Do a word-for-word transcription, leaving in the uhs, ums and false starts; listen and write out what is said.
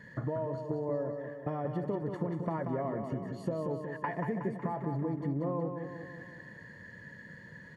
balls for uh, just over twenty-five yards here. So I, I think this prop is way too low.